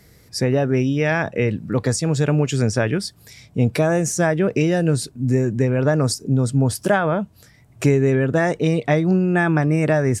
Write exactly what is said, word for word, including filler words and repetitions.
O sea, ella veía, el, lo que hacíamos eran muchos ensayos, y en cada ensayo ella nos, de, de verdad nos, nos mostraba que de verdad eh, hay una manera de